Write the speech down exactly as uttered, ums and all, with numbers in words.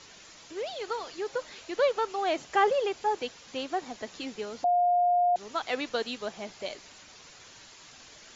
Really, you know, you don't, you don't even know. Eh, Scully later, they, they even have the kids. They also, you know, not everybody will have that.